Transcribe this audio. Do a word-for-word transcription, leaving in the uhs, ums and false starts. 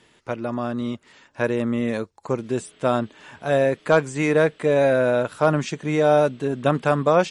پەرلەمانی هەرێمی کوردستان. کاک زیرەک، خانم شکریە دەمتان باش.